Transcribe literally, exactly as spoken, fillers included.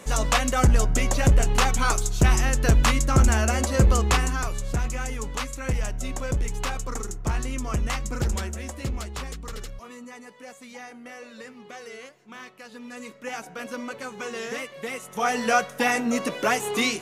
I'll bend our little bitch at the trap house. Shot at the beat on a ranchable penthouse. Saga you быстро, я типа big stepper. Пали мой neck, brr, мой wrist и мой check, brr. У меня нет пресса, я имел лимбели. Мы окажем на них пресс, бензом Макавелли. Весь твой лед фен, не ты прости.